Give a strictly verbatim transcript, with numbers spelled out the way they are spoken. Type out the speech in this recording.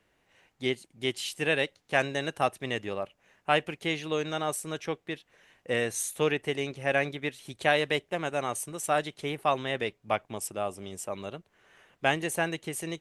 Geç, geçiştirerek kendilerini tatmin ediyorlar. Hyper casual oyundan aslında çok bir e, storytelling, herhangi bir hikaye beklemeden aslında sadece keyif almaya bek bakması lazım insanların. Bence sen de kesinlikle